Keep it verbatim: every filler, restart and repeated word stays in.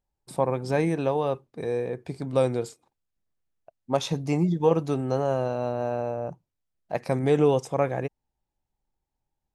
اتفرج زي اللي هو بيكي بلايندرز. ما شدنيش برضو ان انا اكمله واتفرج عليه.